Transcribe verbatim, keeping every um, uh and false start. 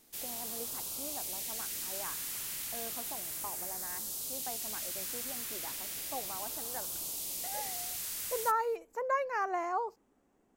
แกบริษัทที่แบบเราสมัครไปอ่ะเออเขาส่งตอบมาแล้วนะที่ไปสมัครเอเจนซี่ที่อังกฤษอ่ะเขาส่งมาว่าฉันแบบฉันได้ฉันได้งานแล้ว